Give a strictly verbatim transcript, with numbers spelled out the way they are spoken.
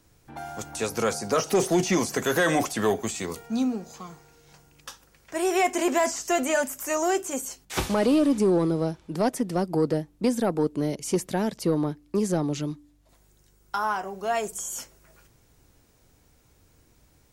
Вот тебе здрасте. Да что случилось-то? Какая муха тебя укусила? Не муха. Привет, ребят, что делать? Целуйтесь? Мария Родионова, двадцать два года, безработная, сестра Артема, не замужем. А, ругаетесь?